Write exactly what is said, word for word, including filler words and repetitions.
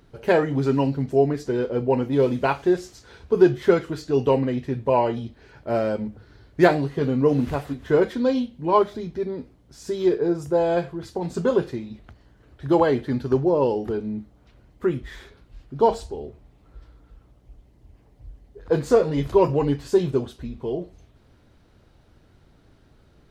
Carey was a nonconformist, uh, one of the early Baptists, but the church was still dominated by um, the Anglican and Roman Catholic Church, and they largely didn't see it as their responsibility to go out into the world and preach the gospel. And certainly if God wanted to save those people,